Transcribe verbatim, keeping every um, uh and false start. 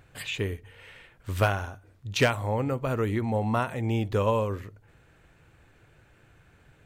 بخشه و جهان رو برای ما معنی دار